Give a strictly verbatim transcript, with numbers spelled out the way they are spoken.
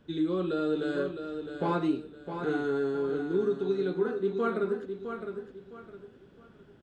இல்லையோ இல்லை அதில் பாதி பாதி நூறு தொகுதியில் கூட நிப்பாட்டுறதுக்கு நிப்பாட்டுறதுக்கு நிப்பாட்டுறதுக்கு